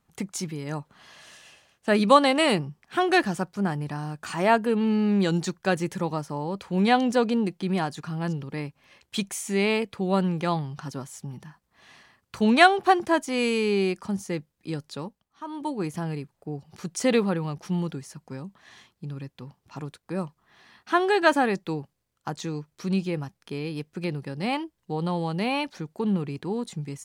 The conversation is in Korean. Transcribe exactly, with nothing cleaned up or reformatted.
특집이에요. 자, 이번에는 한글 가사뿐 아니라 가야금 연주까지 들어가서 동양적인 느낌이 아주 강한 노래 빅스의 도원경 가져왔습니다. 동양 판타지 컨셉이었죠. 한복 의상을 입고 부채를 활용한 군무도 있었고요. 이 노래 또 바로 듣고요. 한글 가사를 또 아주 분위기에 맞게 예쁘게 녹여낸 워너원의 불꽃놀이도 준비했습니다.